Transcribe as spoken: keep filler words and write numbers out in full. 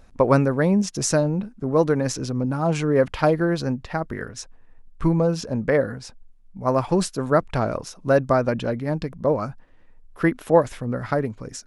But when the rains descend, the wilderness is a menagerie of tigers and tapirs, pumas and bears, while a host of reptiles, led by the gigantic boa, creep forth from their hiding places.